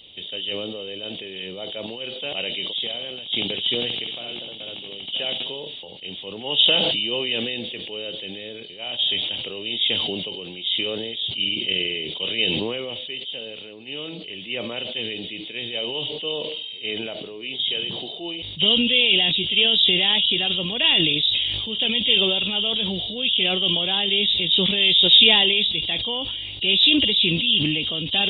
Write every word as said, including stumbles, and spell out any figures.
Se está llevando adelante de Vaca Muerta para que se hagan las inversiones que faltan tanto en Chaco, en Formosa, y obviamente pueda tener gas estas provincias junto con Misiones y eh, Corrientes. Nueva fecha de reunión el día martes veintitrés de agosto en la provincia de Jujuy, donde el anfitrión será Gerardo Morales. Justamente el gobernador de Jujuy, Gerardo Morales, en sus redes sociales destacó que es imprescindible contar